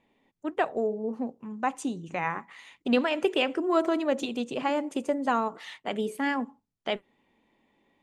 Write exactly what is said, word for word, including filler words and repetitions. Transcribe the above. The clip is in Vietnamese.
Bún đậu Ba Chỉ cả. Thì nếu mà em thích thì em cứ mua thôi, nhưng mà chị thì chị hay ăn thịt chân giò. Tại vì sao? Tại